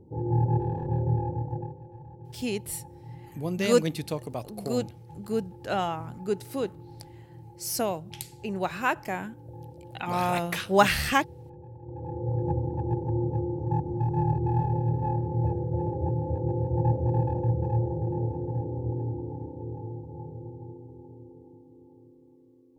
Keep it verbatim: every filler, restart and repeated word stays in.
kids. One day good, I'm going to talk about corn. Good, good, uh, good food. So in Oaxaca, uh, Oaxaca. Oaxaca.